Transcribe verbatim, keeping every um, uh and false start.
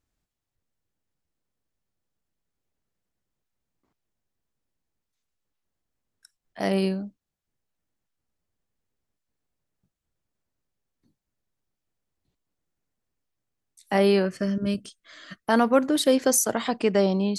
ايوه. ايوه فهماكي. انا برضو شايفة الصراحة كده يعني.